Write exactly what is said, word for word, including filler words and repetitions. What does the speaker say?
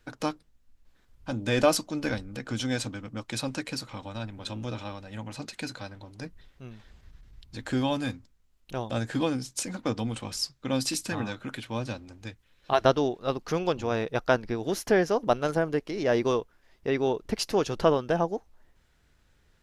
딱딱 한 네다섯 군데가 있는데 그 중에서 몇 개 선택해서 가거나 아니면 뭐 전부 다 가거나 이런 걸 선택해서 가는 건데 음. 이제 그거는 어. 나는 그거는 생각보다 너무 좋았어. 그런 시스템을 내가 아. 그렇게 좋아하지 않는데 아, 나도, 나도 그런 건 어, 좋아해. 약간 그 호스텔에서 만난 사람들끼리, 야, 이거, 야, 이거 택시 투어 좋다던데? 하고,